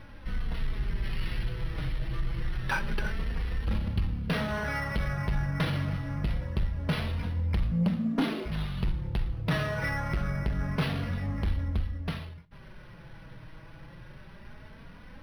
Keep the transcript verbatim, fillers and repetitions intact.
Time to turn.